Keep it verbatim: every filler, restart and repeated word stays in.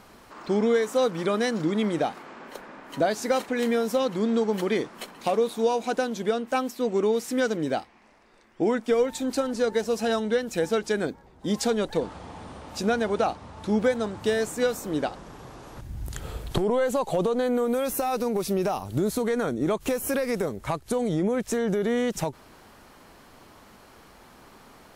도로에서 밀어낸 눈입니다. 날씨가 풀리면서 눈 녹은 물이 가로수와 화단 주변 땅속으로 스며듭니다. 올겨울 춘천 지역에서 사용된 제설제는 이천여 톤, 지난해보다 두 배 넘게 쓰였습니다. 도로에서 걷어낸 눈을 쌓아둔 곳입니다. 눈 속에는 이렇게 쓰레기 등 각종 이물질들이 적